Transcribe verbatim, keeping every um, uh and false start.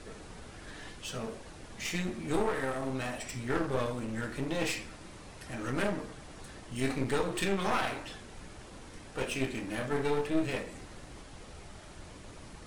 So shoot your arrow matched to your bow in your condition. And remember, you can go too light, but you can never go too heavy.